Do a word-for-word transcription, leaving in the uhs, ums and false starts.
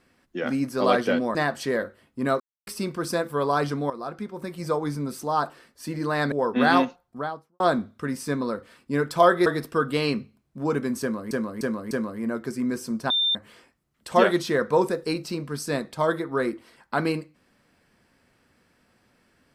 yeah, leads Elijah like Moore. Snap share, you know, sixteen percent for Elijah Moore. A lot of people think he's always in the slot. CeeDee Lamb or mm-hmm. route, routes run, pretty similar. You know, target, targets per game would have been similar, similar, similar, similar, you know, because he missed some time. Target yeah. share, both at eighteen percent. Target rate, I mean,